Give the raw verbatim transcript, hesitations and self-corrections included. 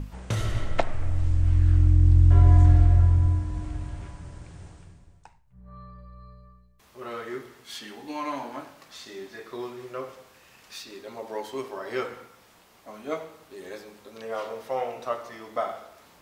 What up, you? Shit, what going on, man? Shit, just cool, you know? Shit, that my bro Swift right here. Oh, yeah? Yeah, that's the nigga I was on the phone talking to you about.